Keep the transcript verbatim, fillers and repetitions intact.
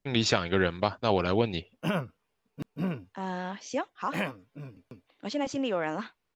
你想一个人吧，那我来问你。呃，行，好，我现在心里有人了。